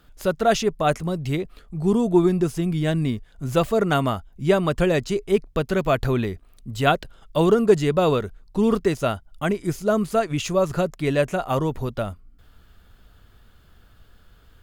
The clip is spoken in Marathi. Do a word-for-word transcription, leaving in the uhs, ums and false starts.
सतराशे पाच मध्ये गुरु गोविंद सिंग यांनी जफरनामा या मथळ्याचे एक पत्र पाठवले, ज्यात औरंगजेबावर क्रूरतेचा आणि इस्लामचा विश्वासघात केल्याचा आरोप होता.